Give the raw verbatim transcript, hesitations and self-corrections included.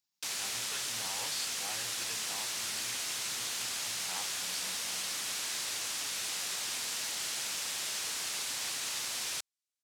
Darüber hinaus fallen für den Bauherrn nicht Pflichten und Ratshäusern an.